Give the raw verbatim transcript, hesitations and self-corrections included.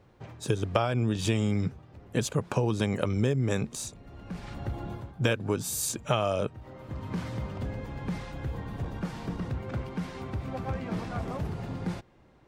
So the Biden regime is proposing amendments that was uh,